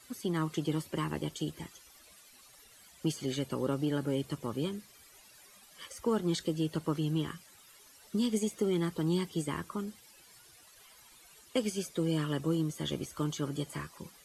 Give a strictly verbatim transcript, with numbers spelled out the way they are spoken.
Musí naučiť rozprávať a čítať. Myslíš, že to urobí, lebo jej to poviem? Skôr, než keď jej to poviem ja. Neexistuje na to nejaký zákon? Existuje, ale bojím sa, že by skončil v decáku.